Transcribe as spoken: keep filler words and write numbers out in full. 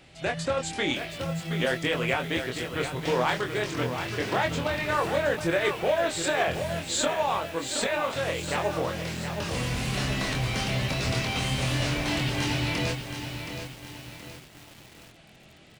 Next on Speed, Derek Daly, Al Beekes, and Chris McClure. I'm Rick Benjamin, congratulating our winner today, Boris Said. So on from San Jose, California.